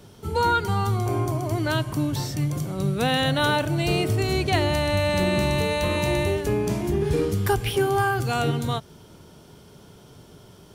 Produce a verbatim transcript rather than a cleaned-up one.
Μόνο να ακούσει δεν αρνήθηκε κάποιο άγαλμα.